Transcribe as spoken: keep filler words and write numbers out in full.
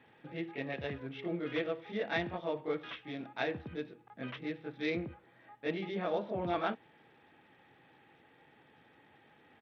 M Ps generell sind Sturmgewehre viel einfacher auf Gold zu spielen als mit M Ps, deswegen, wenn die die Herausforderung am Anfang